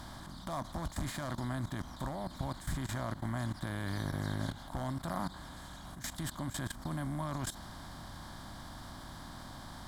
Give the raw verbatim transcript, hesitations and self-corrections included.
Da, pot fi și argumente pro, pot fi și argumente contra. Știți cum se spune, mărul